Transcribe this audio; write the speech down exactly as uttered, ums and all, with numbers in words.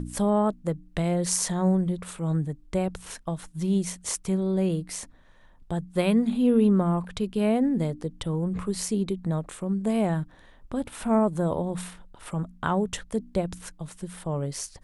thought the bell sounded from the depths of these still lakes, but then he remarked again that the tone proceeded not from there, but farther off, from out the depths of the forest.